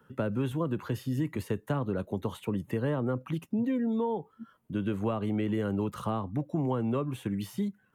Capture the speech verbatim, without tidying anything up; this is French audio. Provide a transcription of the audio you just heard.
Pas besoin de préciser que cet art de la contorsion littéraire n'implique nullement de devoir y mêler un autre art beaucoup moins noble, celui-ci,